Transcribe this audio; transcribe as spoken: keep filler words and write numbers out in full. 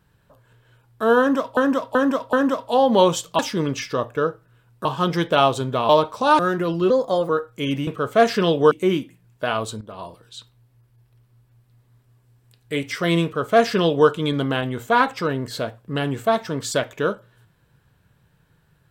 Earned, earned, earned, earned almost a classroom instructor one hundred thousand dollars. A class earned a little over eighty professional work eight thousand dollars. A training professional working in the manufacturing, sec- manufacturing sector